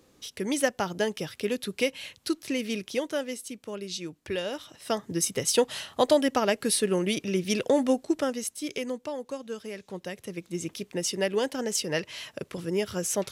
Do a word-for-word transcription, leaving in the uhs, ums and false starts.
Que, mis à part Dunkerque et le Touquet, toutes les villes qui ont investi pour les J O pleurent. Fin de citation. Entendez par là que selon lui, les villes ont beaucoup investi et n'ont pas encore de réel contact avec des équipes nationales ou internationales pour venir s'entraîner.